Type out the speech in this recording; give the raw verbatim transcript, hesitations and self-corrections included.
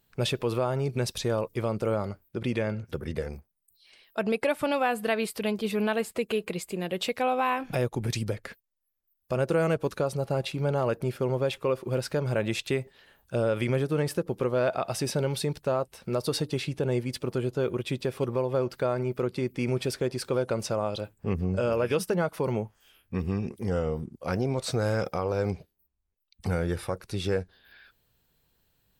Naše pozvání dnes přijal Ivan Trojan. Dobrý den. Dobrý den. Od mikrofonu vás zdraví studenti žurnalistiky Kristýna Dočekalová a Jakub Hříbek. Pane Trojane, podcast natáčíme na letní filmové škole v Uherském Hradišti. Víme, že tu nejste poprvé a asi se nemusím ptát, na co se těšíte nejvíc, protože to je určitě fotbalové utkání proti týmu České tiskové kanceláře. Mm-hmm. Ledil jste nějak formu? Mm-hmm. Ani moc ne, ale je fakt, že